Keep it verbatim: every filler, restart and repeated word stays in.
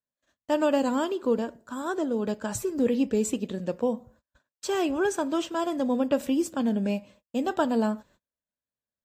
தன்னோட ராணி கூட காதலோட கசிந்துருகி பேசிக்கிட்டு இருந்தப்போ, சே இவ்வளவு சந்தோஷமான இந்த மொமெண்ட்டை ஃப்ரீஸ் பண்ணணுமே, என்ன பண்ணலாம்?